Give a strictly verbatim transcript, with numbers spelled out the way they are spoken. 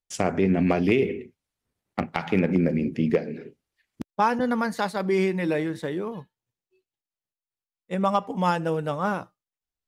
sabi na mali ang akin naging nanintigan. Paano naman sasabihin nila yun sa'yo? Eh mga pumanaw na nga.